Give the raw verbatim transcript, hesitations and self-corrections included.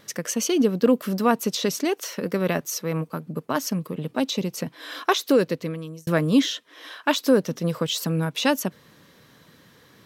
Как соседи вдруг в двадцать шесть лет говорят своему как бы пасынку или падчерице: а что это ты мне не звонишь? А что это ты не хочешь со мной общаться?